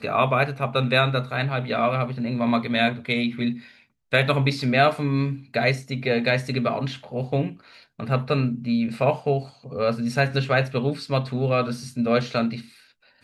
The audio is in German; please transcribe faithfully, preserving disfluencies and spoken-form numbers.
gearbeitet, habe dann während der dreieinhalb Jahre, habe ich dann irgendwann mal gemerkt, okay, ich will vielleicht noch ein bisschen mehr vom geistige, geistige Beanspruchung und habe dann die Fachhoch, also das heißt in der Schweiz Berufsmatura, das ist in Deutschland die